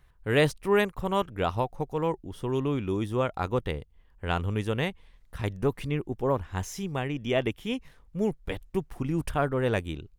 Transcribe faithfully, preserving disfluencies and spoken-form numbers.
ৰেষ্টুৰেণ্টখনত গ্ৰাহকসকলৰ ওচৰলৈ লৈ যোৱাৰ আগতে ৰান্ধনীজনে খাদ্যখিনিৰ ওপৰত হাঁচি মাৰি দিয়া দেখি মোৰ পেটটো ফুলি উঠাৰ দৰে লাগিল।